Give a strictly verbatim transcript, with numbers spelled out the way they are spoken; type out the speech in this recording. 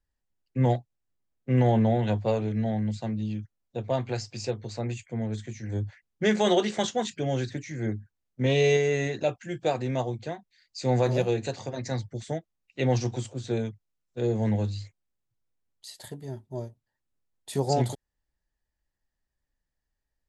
Non, non, non, y a pas, de- non, non, samedi. Y a pas un plat spécial pour samedi, tu peux manger ce que tu veux. Même vendredi, franchement, tu peux manger ce que tu veux. Mais la plupart des Marocains, si on va dire Ouais, euh, quatre-vingt-quinze pour cent, ils mangent le couscous euh, euh, vendredi. c'est très bien, ouais. Tu C'est rentres